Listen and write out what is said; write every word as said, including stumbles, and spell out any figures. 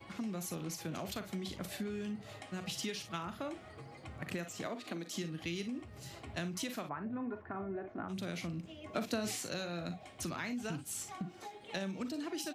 was soll das für einen Auftrag für mich erfüllen? Dann habe ich Tiersprache, erklärt sich auch, ich kann mit Tieren reden. Ähm, Tierverwandlung, das kam im letzten Abenteuer schon öfters äh, zum Einsatz. Ähm, und dann habe ich